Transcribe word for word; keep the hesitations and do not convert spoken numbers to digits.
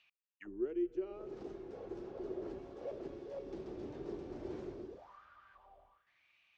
You ready, John?